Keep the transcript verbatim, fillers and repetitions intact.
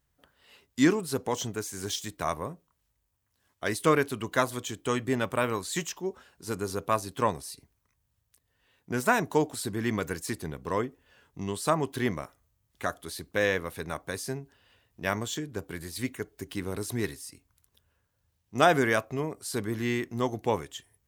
Ирод започна да се защитава, а историята доказва, че той би направил всичко, за да запази трона си. Не знаем колко са били мъдреците на брой, но само трима, както се пее в една песен, нямаше да предизвикат такива размирици. Най-вероятно са били много повече,